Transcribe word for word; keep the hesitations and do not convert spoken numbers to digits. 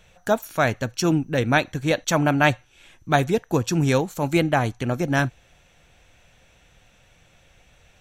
cấp phải tập trung đẩy mạnh thực hiện trong năm nay. Bài viết của Trung Hiếu, phóng viên Đài Tiếng nói Việt Nam.